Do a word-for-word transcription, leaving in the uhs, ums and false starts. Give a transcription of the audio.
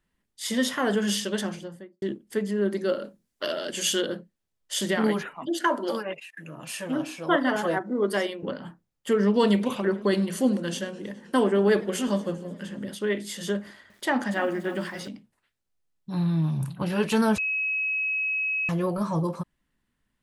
其实差的就是十个小时的飞机飞机的这个呃就是时间而已，路程。都差不多。对，是的，是那的，是的，我换下来有时候也还不如在英国呢。就如果你不考虑回你父母的身边，那我觉得我也不适合回父母的身边，所以其实这样看下来，我觉得就还行。嗯，我觉得真的是感觉我跟好多朋友。